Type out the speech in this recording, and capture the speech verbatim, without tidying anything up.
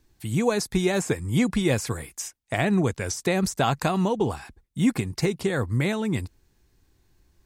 for U S P S and U P S rates. And with the Stamps dot com mobile app, you can take care of mailing and